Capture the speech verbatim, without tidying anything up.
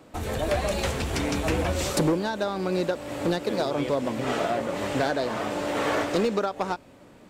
Sebelumnya ada mengidap penyakit nggak orang tua bang? Nggak ada. Nggak ada ya. Ini berapa hari